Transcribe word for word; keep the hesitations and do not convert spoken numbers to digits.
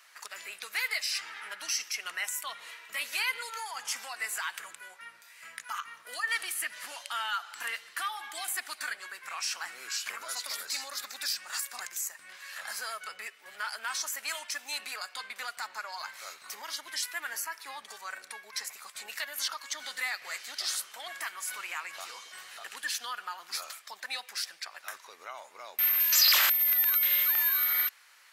Tako da da ih dovedeš na Dušičino mesto, da jednu noć vode zadrugu, pa one bi se kao bose po trnju bi prošle. Evo, zato što ti moraš da budeš, raspale bi se. Našla se vila u čem nije bila, to bi bila ta parola. Ti moraš da budeš spreman na svaki odgovor tog učesnika, ti nikad ne znaš kako će on da odreaguje, ti hoćeš spontanost u realitiju, da budeš normalan, spontan i opušten čovek. Tako je, bravo, bravo.